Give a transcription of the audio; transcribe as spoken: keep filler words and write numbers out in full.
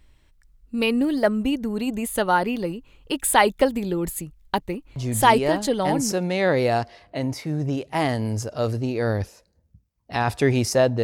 ਮੈਨੂੰ ਲੰਬੀ ਦੂਰੀ ਦੀ ਸਵਾਰੀ ਲਈ ਇੱਕ ਸਾਈਕਲ ਦੀ ਲੋੜ ਸੀ ਅਤੇ ਸਾਈਕਲ ਚਲਾਉਣ and Samaria and to the ends of the earth. After he said this,